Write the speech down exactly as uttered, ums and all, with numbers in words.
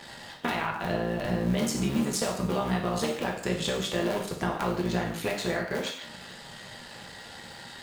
Nou ja, uh, uh, mensen die niet hetzelfde belang hebben als ik, laat ik het even zo stellen, of dat nou ouderen zijn of flexwerkers.